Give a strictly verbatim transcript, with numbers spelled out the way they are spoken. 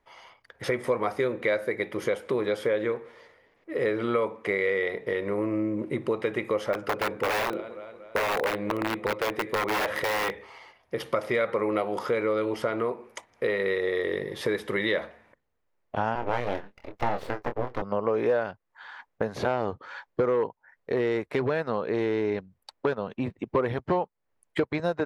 Esa información que hace que tú seas tú, yo sea yo, es lo que en un hipotético salto temporal o en un hipotético viaje espacial por un agujero de gusano eh, se destruiría. Ah, vaya, qué interesante punto, no lo había pensado, pero eh, qué bueno. Eh, bueno, y, y por ejemplo, ¿qué opinas de